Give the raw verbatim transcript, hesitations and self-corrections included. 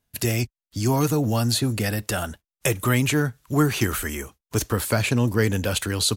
Day, you're the ones who get it done. At Grainger, we're here for you with professional-grade industrial support.